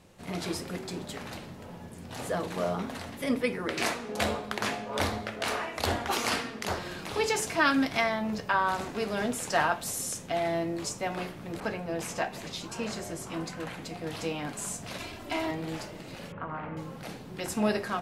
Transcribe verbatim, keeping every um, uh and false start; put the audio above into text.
and she's a good teacher. So, uh, it's invigorating. We just come and um, we learn steps, and then we've been putting those steps that she teaches us into a particular dance, and um, it's more the